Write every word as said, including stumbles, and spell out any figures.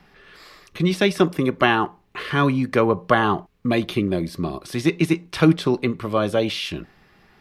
Can you say something about how you go about making those marks? Is it is it total improvisation?